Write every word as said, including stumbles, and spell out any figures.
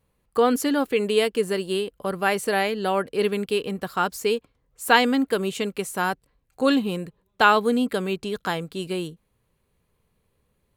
Council of India کے ذریعے اور وائسرائے لارڈ ارون کے انتخاب سے سائمن کمیشن کے ساتھ کل ہند تعاونی کمیٹی قائم کی گئی ۔